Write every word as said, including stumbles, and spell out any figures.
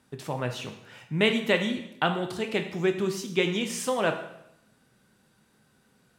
cette formation. Mais l'Italie a montré qu'elle pouvait aussi gagner sans la